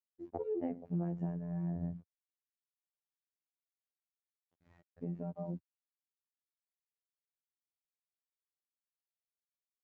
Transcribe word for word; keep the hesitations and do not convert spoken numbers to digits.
새콤달콤하잖아. 그래서